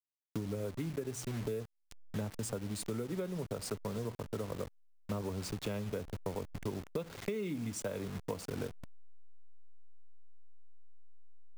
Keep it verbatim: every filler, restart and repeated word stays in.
دلاری برسیم به نفت صد و بیست دلاری، ولی متاسفانه به خاطر حالا مباحث جنگ و اتفاقاتی که افتاد خیلی سریع این فاصله